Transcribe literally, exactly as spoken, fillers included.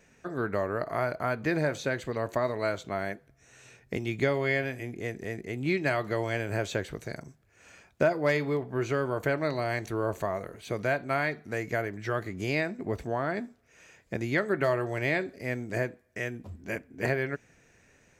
younger daughter, I, I did have sex with our father last night, and you go in and, and, and, and you now go in and have sex with him. That way we'll preserve our family line through our father. So that night they got him drunk again with wine, and the younger daughter went in and had and that had inter-